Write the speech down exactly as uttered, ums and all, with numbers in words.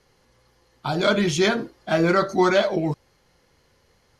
À l'origine, elle recourait au